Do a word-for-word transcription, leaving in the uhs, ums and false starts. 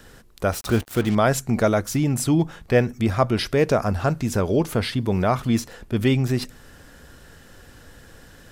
Das trifft für die meisten Galaxien zu, denn wie Hubble später anhand dieser Rotverschiebung nachwies, bewegen sich